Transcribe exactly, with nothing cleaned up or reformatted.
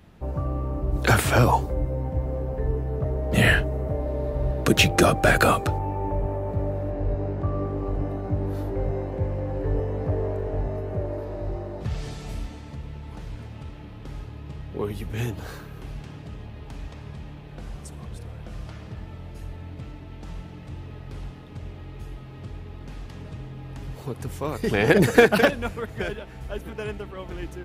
I fell. Yeah, but you got back up. Where you been? What the fuck, man? I didn't know we were good. I just put that in there for overlay too.